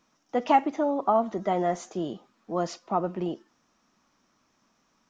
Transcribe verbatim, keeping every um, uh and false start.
The capital of the dynasty was probably